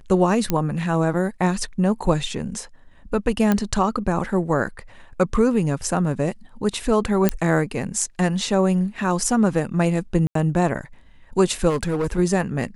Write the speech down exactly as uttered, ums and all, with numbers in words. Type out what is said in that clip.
The wise woman, however, asked no questions, but began to talk about her work, approving of some of it, which filled her with arrogance, and showing how some of it might have been done better, which filled her with resentment.